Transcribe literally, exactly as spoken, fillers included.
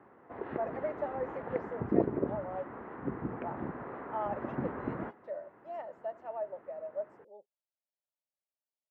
But every time I see Crystal and Teddy, I'm like, wow, uh, he could be an actor. Yes, that's how I look at it. Let's. We'll